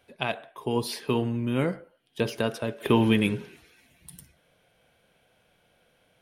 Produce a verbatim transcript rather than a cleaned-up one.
at Coulsthillmuir, just outside Kilwinning.